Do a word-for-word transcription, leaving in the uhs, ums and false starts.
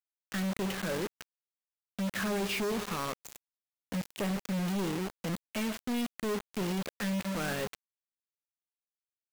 and good hope encourage your hearts and strengthen you in every good deed and word.